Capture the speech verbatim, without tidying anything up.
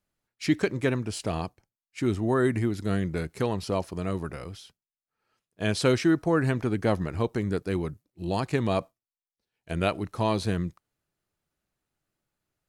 She couldn't get him to stop. She was worried he was going to kill himself with an overdose. And so she reported him to the government, hoping that they would lock him up and that would cause him